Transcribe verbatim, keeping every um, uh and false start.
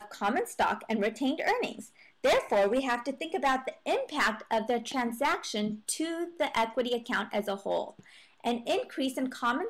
common stock and retained earnings. Therefore, we have to think about the impact of the transaction to the equity account as a whole. An increase in common